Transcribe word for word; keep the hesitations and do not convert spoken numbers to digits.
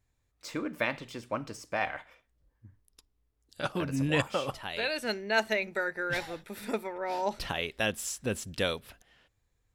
Two advantages, one to spare. Oh no! Tight. That is a nothing burger of a of a roll. Tight. That's that's dope.